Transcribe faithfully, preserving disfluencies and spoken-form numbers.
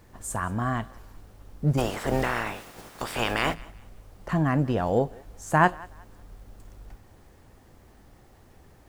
สามารถดีขึ้นได้โอเคไหมถ้างั้นเดี๋ยวซัก